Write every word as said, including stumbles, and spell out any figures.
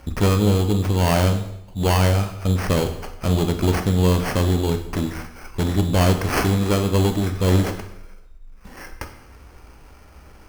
The journalism's wire, wire and felt, and with a glistening low celluloid piece, when you goodbye as soon as ever the lovely face